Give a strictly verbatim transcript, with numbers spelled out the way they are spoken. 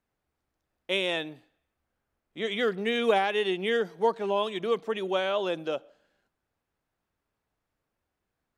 and you're, you're new at it, and you're working along, you're doing pretty well, and the